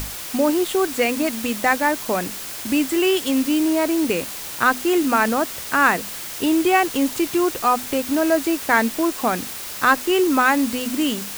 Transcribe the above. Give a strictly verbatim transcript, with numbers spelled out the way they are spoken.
ᱢᱚᱦᱤᱥᱩᱨ ᱡᱮᱜᱮᱫ ᱵᱤᱨᱫᱟᱹᱜᱟᱲ ᱠᱷᱚᱱ ᱵᱤᱡᱽᱞᱤ ᱤᱧᱡᱤᱱᱤᱭᱟᱨᱤᱝ ᱨᱮ ᱟᱹᱠᱤᱞ ᱢᱟᱱᱚᱛ ᱟᱨ Indian institute of technology Kanpur ᱠᱷᱚᱱ ᱟᱹᱠᱤᱞ ᱢᱟᱹᱱ ᱰᱤᱜᱽᱨᱤᱭ